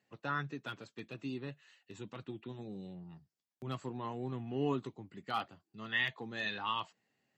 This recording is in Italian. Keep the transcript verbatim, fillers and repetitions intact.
importante, tante aspettative e soprattutto un, una Formula uno molto complicata. Non è come la